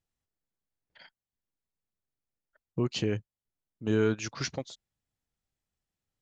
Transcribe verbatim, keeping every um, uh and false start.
Ok. Mais euh, du coup, je pense.